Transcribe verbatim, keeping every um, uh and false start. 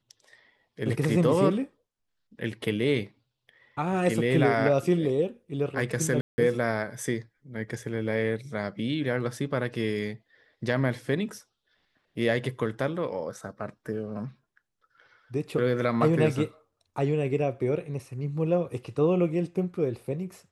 El ¿El que se hace escritor, invisible? el que lee, el Ah, que esos lee que le, le la... hacían leer y le Hay que rompían la hacerle leer cabeza. la... Sí, hay que hacerle leer la Biblia, algo así, para que llame al Fénix y hay que escoltarlo. Oh, esa parte, weón. De Creo hecho, que es de las hay más una tediosas. que, hay una que era peor en ese mismo lado. Es que todo lo que es el templo del Fénix